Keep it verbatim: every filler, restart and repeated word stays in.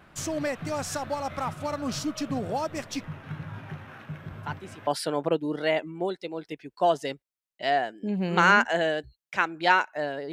Meteu essa bola para fora no chute do Robert. Infatti si possono produrre molte molte più cose, eh, mm-hmm. ma eh, cambia eh,